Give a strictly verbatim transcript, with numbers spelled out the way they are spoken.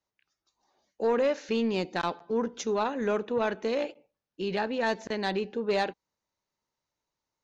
Ore fin eta urtsua lortu arte irabiatzen aritu beharko dira.